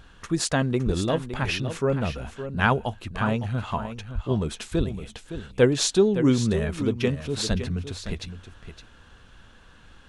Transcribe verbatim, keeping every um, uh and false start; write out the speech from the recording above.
Notwithstanding the love passion for another now occupying her heart, almost filling it, there is still room there for the gentler sentiment of pity.